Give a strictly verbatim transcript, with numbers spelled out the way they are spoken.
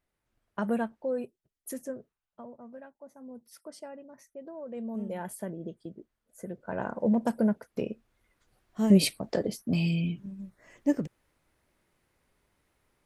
脂っこい、つつ、脂っこさも少しありますけど、レモンであっさりできる、うん、するから、重たくなくて、美味しかったですね。はい、うん、なんか